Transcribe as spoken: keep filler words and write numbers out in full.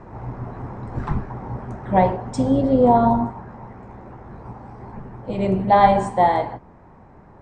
criteria. It implies that